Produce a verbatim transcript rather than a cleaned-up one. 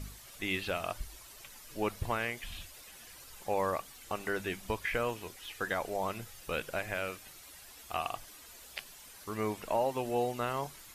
these uh, wood planks or under the bookshelves. Oops, forgot one, but I have uh, removed all the wool now.